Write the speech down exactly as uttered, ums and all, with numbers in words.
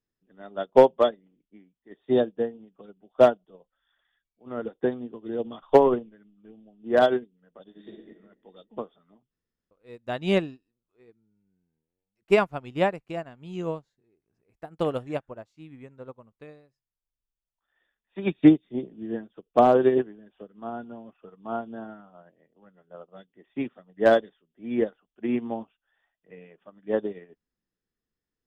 ganar la Copa y, y que sea el técnico de Pujato uno de los técnicos creo más joven de, de un mundial, me parece que no es poca cosa, ¿no? Eh, Daniel, eh, ¿quedan familiares, quedan amigos? ¿Están todos los días por allí viviéndolo con ustedes? Sí, sí, sí, viven sus padres, viven su hermano, su hermana, eh, bueno, la verdad que sí, familiares, sus tías, sus primos, eh, familiares